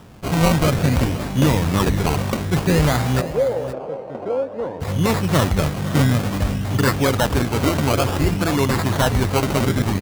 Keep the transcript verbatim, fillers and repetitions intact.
Gewoon presenti. No, no, no. Setengah. No hace falta. Recuerda que el gobierno hará siempre lo necesario por sobrevivir.